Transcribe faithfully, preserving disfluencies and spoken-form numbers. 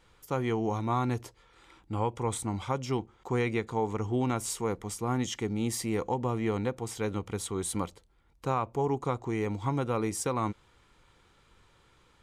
stavio u amanet na oprosnom hadžu, kojeg je kao vrhunac svoje poslaničke misije obavio neposredno pred svoju smrt. Ta poruka koju je Muhammed alejhi selam